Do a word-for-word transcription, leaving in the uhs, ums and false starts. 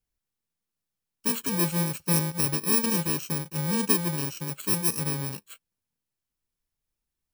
This division was formed by the organization and redesignation of several other units.